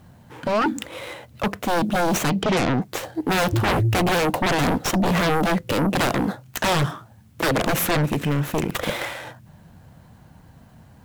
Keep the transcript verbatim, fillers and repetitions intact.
Mm. Och det blir så här grönt. När jag torkar grönkålen så blir handduken grön. Ja, det är bra. Det är så mycket klorofyll.